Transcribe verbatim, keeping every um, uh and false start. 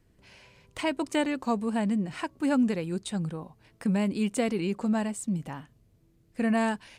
탈북자를 거부하는 학부형들의 요청으로 그만 일자리를 잃고 말았습니다. 그러나